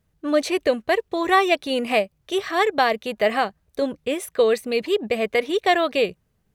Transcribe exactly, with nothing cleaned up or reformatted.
मुझे तुम पर पूरा यकीन है कि हर बार की तरह तुम इस कोर्स में भी बेहतर ही करोगे।